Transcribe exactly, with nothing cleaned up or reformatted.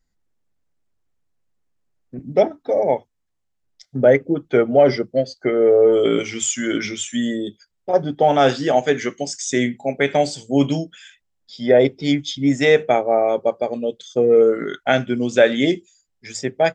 D'accord. Bah écoute, euh, moi je pense que euh, je suis, je suis pas de ton avis. En fait, je pense que c'est une compétence vaudou qui a été utilisée par, euh, bah, par notre, euh, un de nos alliés. Je sais pas